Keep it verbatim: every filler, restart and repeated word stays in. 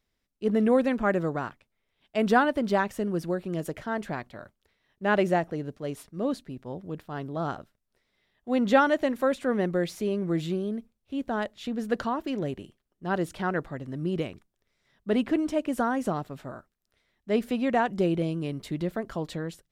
in the northern part of Iraq, and Jonathan Jackson was working as a contractor, not exactly the place most people would find love. When Jonathan first remembers seeing Regine, he thought she was the coffee lady, not his counterpart in the meeting. But he couldn't take his eyes off of her. They figured out dating in two different cultures